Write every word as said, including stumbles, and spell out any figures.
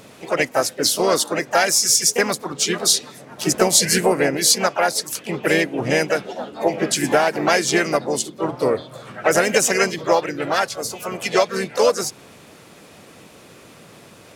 conectar as pessoas, conectar esses sistemas produtivos que estão se desenvolvendo. Isso, na prática, fica emprego, renda, competitividade, mais dinheiro na bolsa do produtor. Mas, além dessa grande obra emblemática, nós estamos falando aqui de obras em todas as